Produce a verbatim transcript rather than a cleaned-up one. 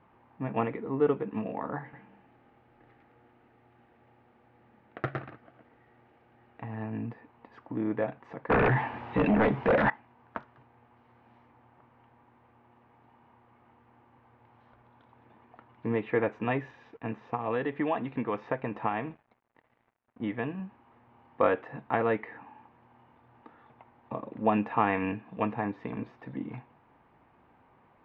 Might want to get a little bit more. And just glue that sucker in right there. You make sure that's nice and solid. If you want, you can go a second time even, but I like uh, one time one time seams to be